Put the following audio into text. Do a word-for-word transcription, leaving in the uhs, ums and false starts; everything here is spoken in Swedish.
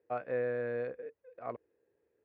eh, alla